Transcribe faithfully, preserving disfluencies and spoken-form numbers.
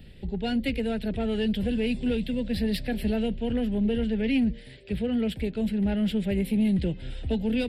El ocupante quedó atrapado dentro del vehículo y tuvo que ser excarcelado por los bomberos de Verín, que fueron los que confirmaron su fallecimiento. Ocurrió